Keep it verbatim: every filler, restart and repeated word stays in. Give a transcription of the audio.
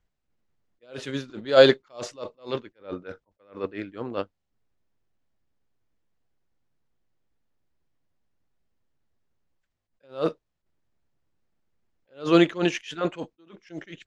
Gerçi biz de bir aylık hasılatlı alırdık herhalde. O kadar da değil diyorum da. En az, en az on iki on üç kişiden topluyorduk çünkü iki